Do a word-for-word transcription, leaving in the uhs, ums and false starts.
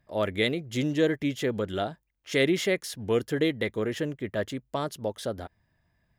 Organic ginger टीचे बदला CherishX birthday decoration किटाचीं पांच बॉक्सां धाड.